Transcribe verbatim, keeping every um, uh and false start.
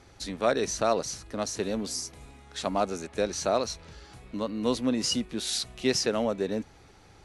Em várias salas, que nós teremos chamadas de telesalas, no, nos municípios que serão aderentes